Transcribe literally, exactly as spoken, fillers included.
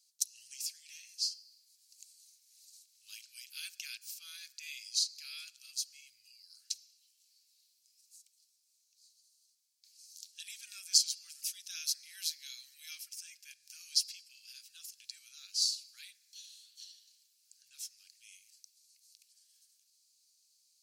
Only three days? Lightweight, I've got five days. God loves me more. And even though this was more than three thousand years ago, we often think that those people have nothing to do with us, right? Nothing like me.